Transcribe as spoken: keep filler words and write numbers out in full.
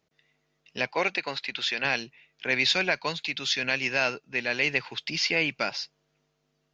La Corte Constitucional revisó la constitucionalidad de la Ley de Justicia y Paz.